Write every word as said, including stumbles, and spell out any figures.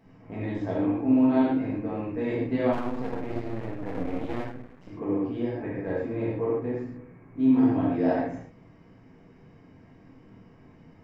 en el salón comunal, en donde llevamos servicios de enfermería, psicología, recreación y deportes y manualidades.